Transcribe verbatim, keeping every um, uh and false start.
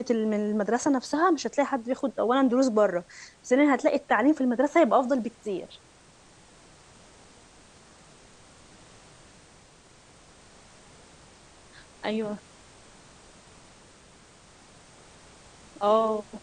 من المدرسه نفسها مش هتلاقي حد بياخد اولا دروس بره، ثانيا هتلاقي التعليم في المدرسه هيبقى افضل بكتير. ايوه. اه